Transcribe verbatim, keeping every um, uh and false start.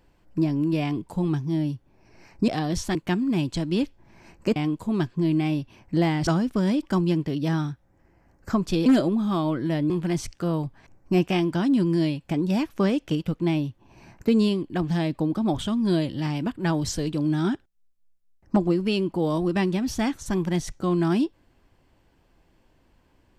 nhận dạng khuôn mặt người. Như ở San Cấm này cho biết, cái dạng khuôn mặt người này là đối với công dân tự do. Không chỉ người ủng hộ lệnh Francisco, ngày càng có nhiều người cảnh giác với kỹ thuật này. Tuy nhiên, đồng thời cũng có một số người lại bắt đầu sử dụng nó. Một ủy viên của Ủy ban Giám sát San Francisco nói,